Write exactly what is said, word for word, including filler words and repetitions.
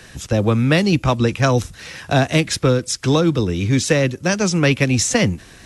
There were many public health uh, experts globally who said that doesn't make any sense.